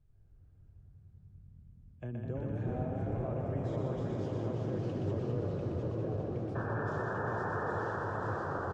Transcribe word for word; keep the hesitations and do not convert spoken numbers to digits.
and don't have a lot of resources to help their kids.